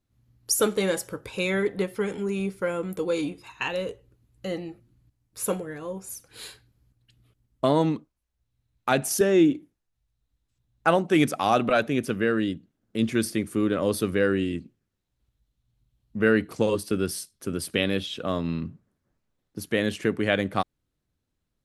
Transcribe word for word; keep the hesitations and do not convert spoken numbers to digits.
something that's prepared differently from the way you've had it and somewhere else? Um, I'd say I don't think it's odd, but I think it's a very interesting food and also very, very close to this to the Spanish um the Spanish trip we had in college.